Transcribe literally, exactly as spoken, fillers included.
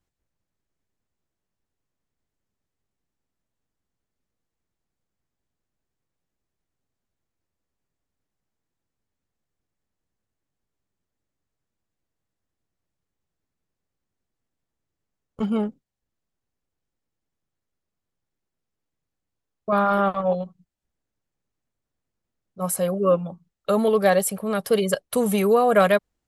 Uhum. Uau. Nossa, eu amo. Amo lugar assim com natureza. Tu viu a aurora